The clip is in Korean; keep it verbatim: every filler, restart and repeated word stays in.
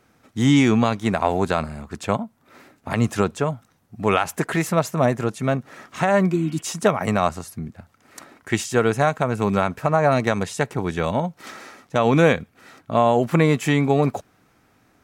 이 음악이 나오잖아요. 그렇죠? 많이 들었죠? 뭐 라스트 크리스마스도 많이 들었지만 하얀 겨울이 진짜 많이 나왔었습니다. 그 시절을 생각하면서 오늘 한 편안하게 한번 시작해 보죠. 자, 오늘 어, 오프닝의 주인공은